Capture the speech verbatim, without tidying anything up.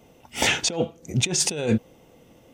So just to